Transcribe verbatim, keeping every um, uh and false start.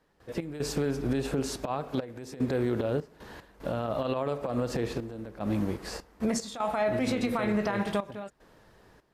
I think this will, this will spark, like this interview does, uh, a lot of conversations in the coming weeks. Mister Shroff, I appreciate you finding the time to talk to us.